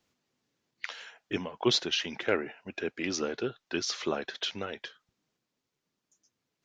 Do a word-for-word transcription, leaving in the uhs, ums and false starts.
Im August erschien Carey mit der B-Seite "This Flight Tonight".